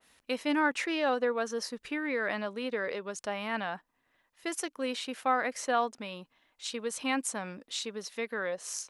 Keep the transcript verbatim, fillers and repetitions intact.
If in our trio there was a superior and a leader, it was Diana. Physically, she far excelled me. She was handsome, she was vigorous.